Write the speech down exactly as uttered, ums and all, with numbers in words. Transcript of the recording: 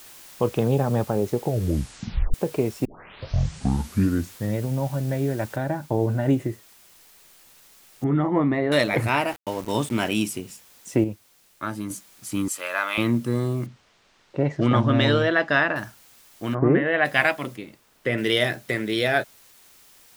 Porque mira, me pareció como muy que decir, ¿prefieres tener un ojo en medio de la cara o dos narices? Un ojo en medio de la cara o dos narices. Sí. Ah, sin, sinceramente. ¿Qué es eso? Un ojo en medio de la cara. Un ojo ¿Sí? en medio de la cara porque tendría, tendría